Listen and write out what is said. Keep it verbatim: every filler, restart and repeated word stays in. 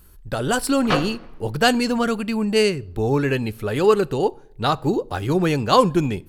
డల్లాస్లోని ఒకదాని మీద మరొకటి ఉండే బోలెడన్ని ఫ్లైఓవర్లతో నాకు అయోమయంగా ఉంటుంది.